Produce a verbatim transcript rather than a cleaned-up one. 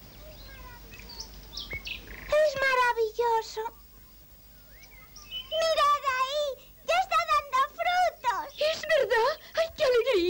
Es maravilloso. ¡Mirad ahí! ¡Ya está dando frutos! ¡Es verdad! ¡Ay, qué alegría!